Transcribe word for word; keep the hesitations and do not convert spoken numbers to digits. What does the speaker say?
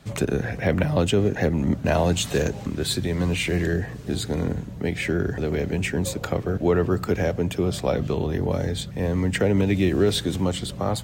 To have knowledge of it, have knowledge that the city administrator is going to make sure that we have insurance to cover whatever could happen to us liability-wise, and we try to mitigate risk as much as possible.